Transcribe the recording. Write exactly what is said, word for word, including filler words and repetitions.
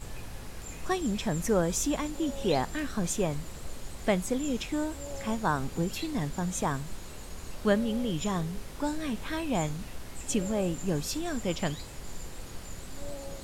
欢迎乘坐西安地铁二号线，本次列车开往潍区南方向。文明礼让，关爱他人，请为有需要的乘客。